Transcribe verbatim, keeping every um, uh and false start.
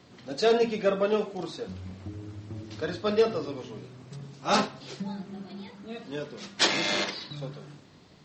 Начальники Горбанев в курсе. Корреспондента завожу. А? Нет. Нету. Что там?